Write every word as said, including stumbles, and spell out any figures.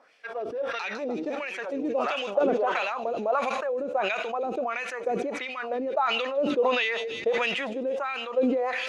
अगदी निश्चितपणे सचिनजी तुमचा मुद्दा लक्षात आला. मला फक्त एवढं सांगा, तुम्हाला असं म्हणायचं आहे का की टीम अण्णांनी आता आंदोलनच करू नये, हे पंचवीस जुलैचं आंदोलन जे आहे